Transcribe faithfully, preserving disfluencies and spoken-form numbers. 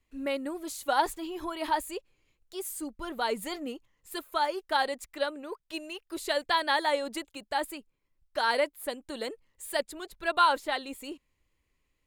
ਮੈਨੂੰ ਵਿਸ਼ਵਾਸ ਨਹੀਂ ਹੋ ਰਿਹਾ ਸੀ ਕੀ ਸੁਪਰਵਾਈਜ਼ਰ ਨੇ ਸਫ਼ਾਈ ਕਾਰਜਕ੍ਰਮ ਨੂੰ ਕਿੰਨੀ ਕੁਸ਼ਲਤਾ ਨਾਲ ਆਯੋਜਿਤ ਕੀਤਾ ਸੀ। ਕਾਰਜ ਸੰਤੁਲਨ ਸੱਚਮੁੱਚ ਪ੍ਰਭਾਵਸ਼ਾਲੀ ਸੀ।